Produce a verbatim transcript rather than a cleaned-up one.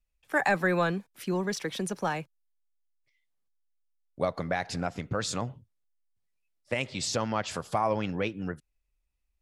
For everyone, fuel restrictions apply. Welcome back to Nothing Personal. Thank you so much for following, rating, reviewing.